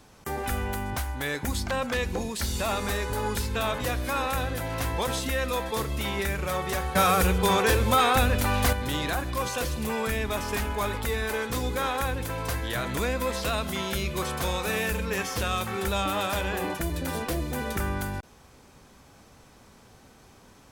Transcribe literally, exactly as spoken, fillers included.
Me gusta, me gusta, me gusta viajar por cielo, por tierra o viajar por el mar. Mirar cosas nuevas en cualquier lugar y a nuevos amigos poderles hablar.